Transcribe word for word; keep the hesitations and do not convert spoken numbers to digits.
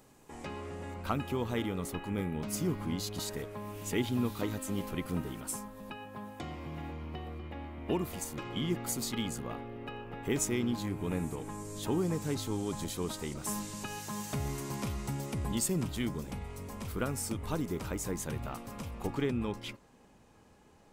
環境配慮の側面を強く意識して製品の開発に取り組んでいます。オルフィス イーエックス シリーズはへいせいにじゅうごねんど省エネ大賞を受賞しています。にせんじゅうごねんフランス・パリで開催された国連の気候